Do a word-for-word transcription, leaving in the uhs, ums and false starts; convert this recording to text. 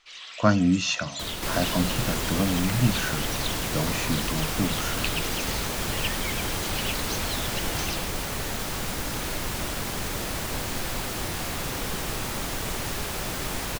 关于小排放体的得名历史有许多故事。